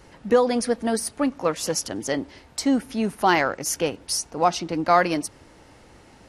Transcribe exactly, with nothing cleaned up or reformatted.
buildings with no sprinkler systems and too few fire escapes. The Washington Guardian's